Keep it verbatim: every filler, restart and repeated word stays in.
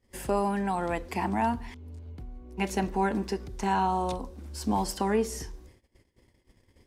phone or with camera. It's important to tell small stories